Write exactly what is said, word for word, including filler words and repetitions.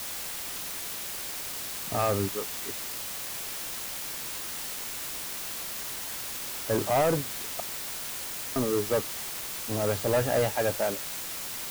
اه بالظبط كده. الارض بالظبط، ما بيحصلهاش اي حاجه فعلا.